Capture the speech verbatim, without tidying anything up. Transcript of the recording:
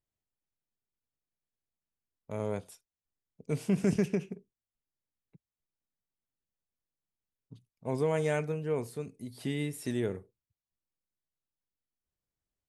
Evet. O zaman yardımcı olsun. ikiyi siliyorum.